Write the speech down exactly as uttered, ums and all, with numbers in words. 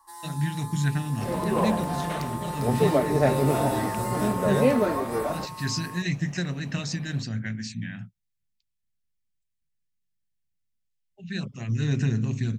bir nokta dokuz falan aldım. Yani bir nokta dokuz civarında. Açıkçası elektrikli arabayı tavsiye ederim sana kardeşim ya. O fiyatlarda, evet evet, o fiyat.